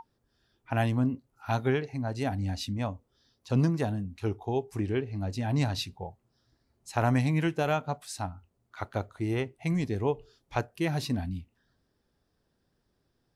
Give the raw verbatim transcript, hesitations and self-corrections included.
하나님은 악을 행하지 아니하시며 전능자는 결코 불의를 행하지 아니하시고 사람의 행위를 따라 갚으사 각각 그의 행위대로 받게 하시나니